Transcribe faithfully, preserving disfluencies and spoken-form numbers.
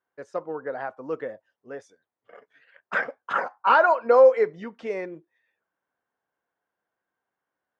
It's something we're going to have to look at. Listen, I don't know if you can